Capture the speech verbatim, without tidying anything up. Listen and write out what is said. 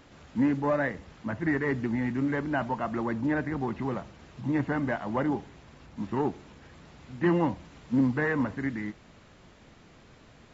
ni borai masiri re dunya dun le bina boka bla wajnya ta bo chula nya fembe a wariwo muso denwo nimbe masiri de